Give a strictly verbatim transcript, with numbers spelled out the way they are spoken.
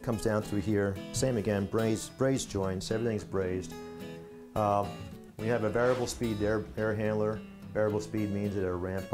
Comes down through here. Same again, braised, braised joints, everything's braised. Uh, we have a variable speed air, air handler. Variable speed means that it'll ramp